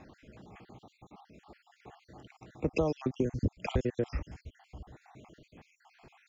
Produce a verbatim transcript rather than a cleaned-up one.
Патология трейлер.